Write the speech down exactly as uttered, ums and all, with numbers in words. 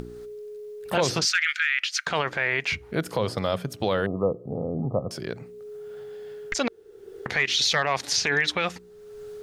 That's close. The second page. It's a color page. It's close enough. It's blurry, but uh, you can kind of see it. It's a page to start off the series with.